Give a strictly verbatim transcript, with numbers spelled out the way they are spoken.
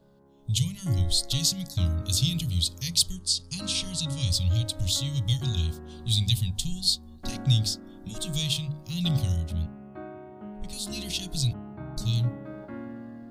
Join our host, Jason McLaren, as he interviews experts and shares advice on how to pursue a better life using different tools, techniques, motivation, and encouragement. Because leadership is an climb,